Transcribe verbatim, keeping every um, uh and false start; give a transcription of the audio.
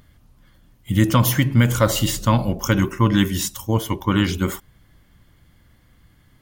Il est ensuite maître assistant auprès de Claude Lévi-Strauss au Collège de France.